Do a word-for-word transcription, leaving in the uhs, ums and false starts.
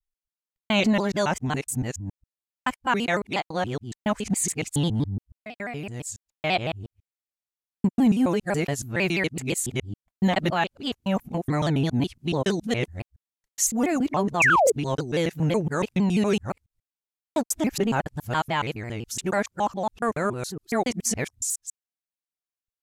Swear we all the below live no work in New York. It's the city of the five hours. You are all over.